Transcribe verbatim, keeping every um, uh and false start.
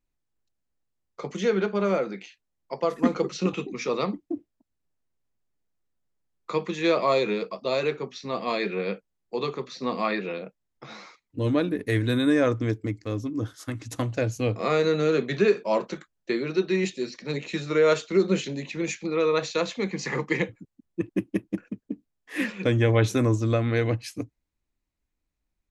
Kapıcıya bile para verdik. Apartman kapısını tutmuş adam. Kapıcıya ayrı, daire kapısına ayrı, oda kapısına ayrı. Normalde evlenene yardım etmek lazım da sanki tam tersi var. Aynen öyle. Bir de artık devir de değişti. Eskiden iki yüz liraya açtırıyordun. Şimdi iki bin üç bin liradan aşağı açmıyor kimse kapıyı. Ben yavaştan hazırlanmaya başladım.